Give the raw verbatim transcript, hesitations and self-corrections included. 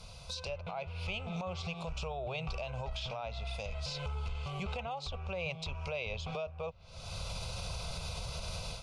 that I think mostly control wind and hook slice effects. You can also play in two players, but both